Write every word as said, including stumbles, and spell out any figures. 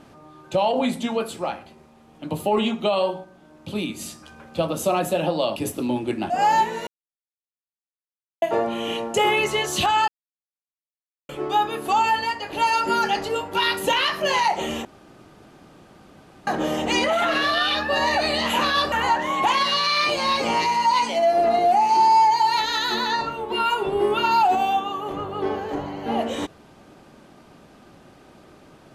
to always do what's right. And before you go, please tell the sun I said hello, kiss the moon goodnight. Days is hot, but before I let the cloud on the jukebox I play. And highway, highway, hey, yeah, yeah, yeah, whoa, whoa.